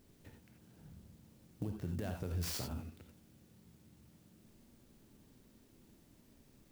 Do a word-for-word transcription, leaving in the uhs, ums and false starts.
with the death of his son.